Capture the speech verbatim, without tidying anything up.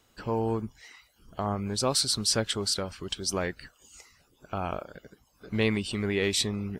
cold. Um, there's also some sexual stuff, which was like uh, mainly humiliation